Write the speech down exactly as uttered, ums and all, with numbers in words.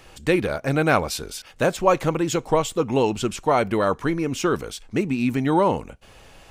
data, and analysis. That's why companies across the globe subscribe to our premium service, maybe even your own.